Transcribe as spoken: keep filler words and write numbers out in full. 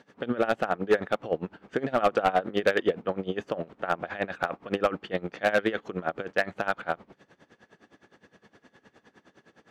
เป็นเวลาสามเดือนครับผมซึ่งทางเราจะมีรายละเอียดตรงนี้ส่งตามไปให้นะครับวันนี้เราเพียงแค่เรียกคุณมาเพื่อแจ้งทราบครับ